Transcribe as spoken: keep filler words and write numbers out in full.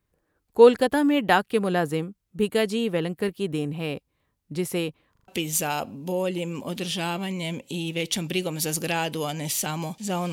कोलकाता में डाक के मुलाजिम भिकाजी वेलंकर की देन है, जिसे za boljim održavanjem i većom brigom za zgradu, a ne samo za ono